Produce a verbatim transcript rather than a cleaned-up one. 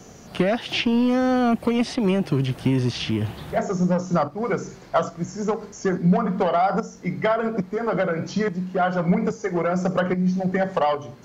quer tinha conhecimento de que existia. Essas assinaturas, elas precisam ser monitoradas e tendo a garantia de que haja muita segurança para que a gente não tenha fraude.